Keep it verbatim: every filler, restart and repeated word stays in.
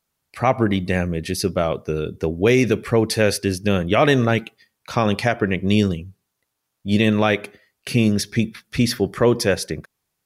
property damage. It's about the the way the protest is done. Y'all didn't like Colin Kaepernick kneeling. You didn't like King's pe- peaceful protesting.